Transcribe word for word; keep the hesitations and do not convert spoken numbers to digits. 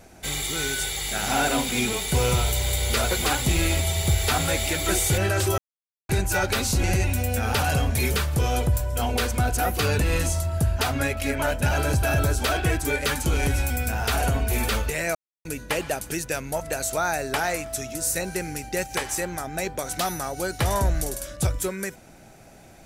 Now I don't give a fuck. Look at my dick. I'm making percent what I'm talking shit. Now I don't give a fuck. Don't waste my time for this. I'm making my dollars, dollars while they twit and twit. Now I don't give a damn. Me dead, I pissed them off, that's why I lied to you. Sending me death threats in my mailbox, mama, we're gon' move. Talk to me.